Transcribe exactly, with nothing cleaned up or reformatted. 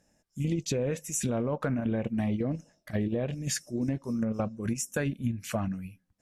Ili ĉeestis la lokan lernejon kaj lernis kune kun la laboristaj infanoj.